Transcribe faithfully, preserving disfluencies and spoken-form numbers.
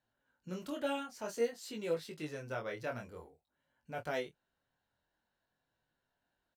नोंथ' दा सासे सिनियर सिटिजेन जाबाय जानांगौ, नाथाय